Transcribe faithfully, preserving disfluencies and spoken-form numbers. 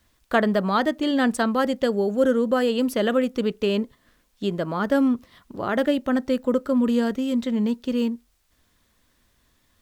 கடந்த மாதத்தில் நான் சம்பாதித்த ஒவ்வொரு ரூபாயையும் செலவழித்துவிட்டேன். இந்த மாதம் வாடகைப் பணத்தைக் கொடுக்க முடியாது என்று நினைக்கிறேன்.